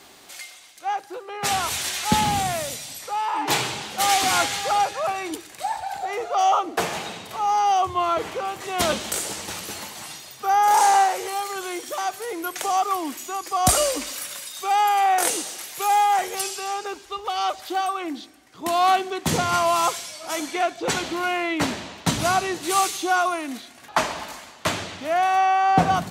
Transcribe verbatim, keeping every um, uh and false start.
That's Amira! Hey! Back! They are struggling! He's on! Oh my goodness! Bang! Everything's happening! The bottles! The bottles! Bang! Bang! And then it's the last challenge! Climb the tower and get to the green! That is your challenge! Get up!